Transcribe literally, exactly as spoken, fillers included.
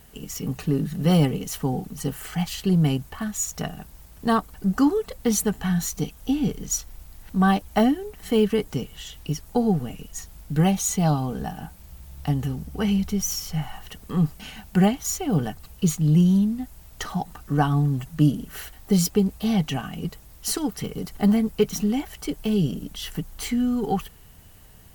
These include various forms of freshly made pasta. Now, good as the pasta is, my own favourite dish is always bresaola, and the way it is served. Mm. Bresaola is lean, top round beef that has been air-dried, salted, and then it's left to age for two or